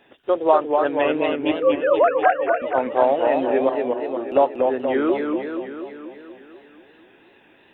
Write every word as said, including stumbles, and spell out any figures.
Don't want to remain in Hong Kong and we want to lock the new